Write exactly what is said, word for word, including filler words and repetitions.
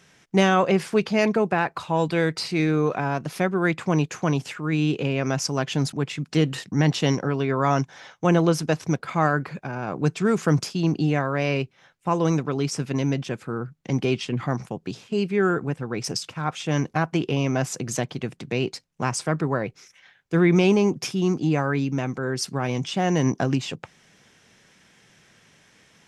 Now, if we can go back, Calder, to uh, the February twenty twenty-three A M S elections, which you did mention earlier on, when Elizabeth McHarg uh, withdrew from Team E R A following the release of an image of her engaged in harmful behavior with a racist caption at the A M S executive debate last February. The remaining Team E R E members, Ryan Chen and Alicia